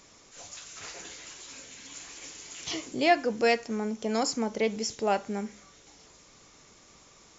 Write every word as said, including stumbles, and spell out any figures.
лего бэтмен кино смотреть бесплатно